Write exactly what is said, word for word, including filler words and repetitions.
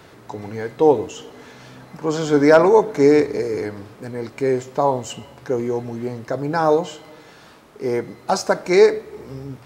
comunidad de todos. Un proceso de diálogo que, eh, en el que estamos, creo yo, muy bien encaminados, eh, hasta que